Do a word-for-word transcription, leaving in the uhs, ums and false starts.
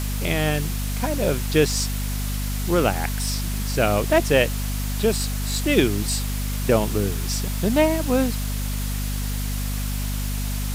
and kind of just relax. So that's it. Just snooze, don't lose. And that was